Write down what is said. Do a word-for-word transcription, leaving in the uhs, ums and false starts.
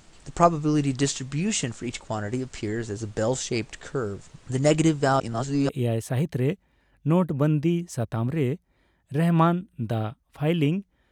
The probability distribution for each quantity appears as a bell-shaped curve. The negative value in AI साहित रे नोटबंदी साताम रे Rahman the filing